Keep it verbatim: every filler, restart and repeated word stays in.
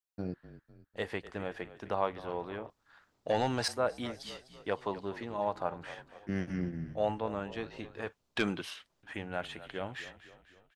Efektli mefekti daha güzel oluyor. Onun mesela ilk yapıldığı film Avatar'mış. Hmm. Ondan önce hi- hep dümdüz filmler çekiliyormuş.